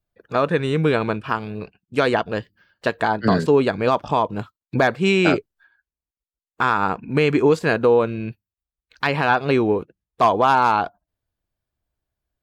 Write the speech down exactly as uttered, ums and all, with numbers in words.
แล้วทีนี้เมืองมันพังย่อยยับเลยจากการต่อสู้อย่างไม่รอบคอบเนอะแบบที่อ่าเมบิอุสเนี่ยโดนไอฮารักริวต่อว่า